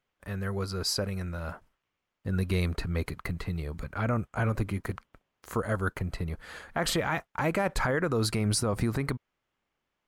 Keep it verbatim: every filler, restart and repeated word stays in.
and there was a setting in the in the game to make it continue, but I don't I don't think you could forever continue. Actually, I, I got tired of those games though. If you think